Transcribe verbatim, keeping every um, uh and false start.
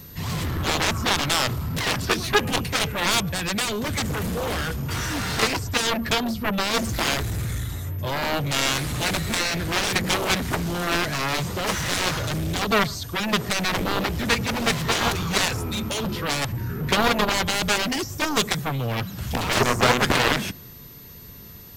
Oh, that's not enough. That's a triple K for Abed, and now looking for more. Face down comes from Monster. Oh man, Quinnipian ready to go in for more as both have another screen dependent moment. Do they give him the kill? Yes, the Ultra going to Rob Abed, and he's still looking for more.